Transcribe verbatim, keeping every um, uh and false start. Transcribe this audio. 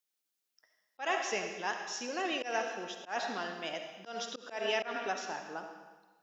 Per exemple, si una biga de fusta es malmet, doncs tocaria reemplaçar-la.